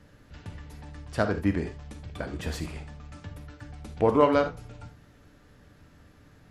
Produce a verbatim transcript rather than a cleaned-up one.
Chávez vive, la lucha sigue. Por no hablar